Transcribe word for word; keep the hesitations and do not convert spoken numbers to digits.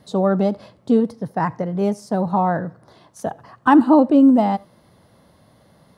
absorb it due to the fact that it is so hard. So I'm hoping that